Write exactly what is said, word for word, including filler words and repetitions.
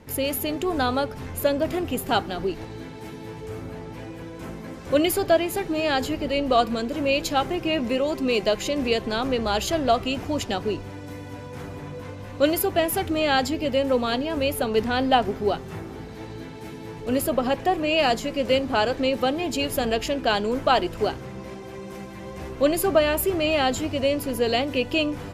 से सिंटो नामक संगठन की स्थापना हुई। उन्नीस सौ तिरसठ में आज ही के दिन बौद्ध मंदिर में छापे के विरोध में दक्षिण वियतनाम में मार्शल लॉ की घोषणा हुई। उन्नीस सौ पैंसठ में आज ही के दिन रोमानिया में संविधान लागू हुआ। उन्नीस सौ बहत्तर में आज ही के दिन भारत में वन्य जीव संरक्षण कानून पारित हुआ। उन्नीस सौ बयासी में आज ही के दिन स्विट्जरलैंड के किंग